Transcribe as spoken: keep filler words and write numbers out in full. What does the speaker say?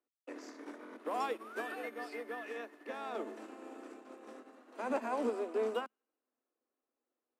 Right, got you, got you, got you. Go. How the hell does it do that?